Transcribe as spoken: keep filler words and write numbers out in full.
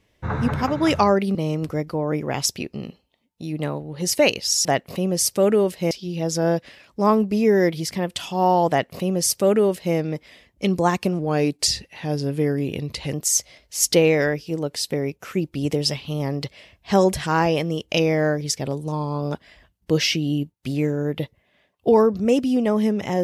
You probably already named Grigory Rasputin. You know his face, that famous photo of him. He has a long beard. He's kind of tall. That famous photo of him in black and white has a very intense stare. He looks very creepy. There's a hand held high in the air. He's got a long, bushy beard. Or maybe you know him as